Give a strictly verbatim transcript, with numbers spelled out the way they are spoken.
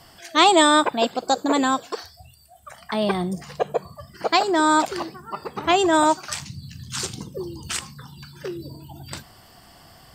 Hi, Nok. Naiputot naman, Nok. Ayan. Hi, Nok. Hi, Nok.